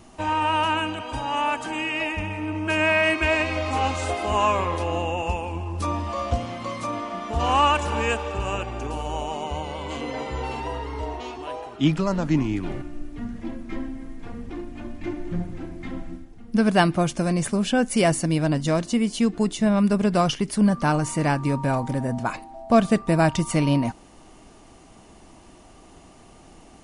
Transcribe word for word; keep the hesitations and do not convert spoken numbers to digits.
And parting may make us far alone, but with the dawn. Igla na vinilu. Dobar dan, poštovani slušaoci, ja sam Ivana Đorđević i upućujem vam dobrodošlicu na talase Radio Beograda dva. Portret pevačice Line